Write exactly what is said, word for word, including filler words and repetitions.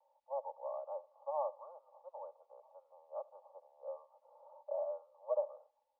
blah, blah, blah. And I saw rooms similar to this in the other city of uh, whatever.